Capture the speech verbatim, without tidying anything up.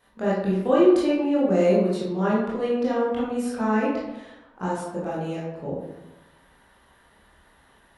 But before you take me away, would you mind pulling down Tommy's kite? Asked the bunny uncle.